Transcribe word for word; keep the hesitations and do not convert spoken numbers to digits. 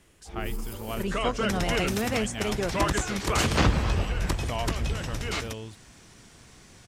Rifo con noventa y nueve estrellotas.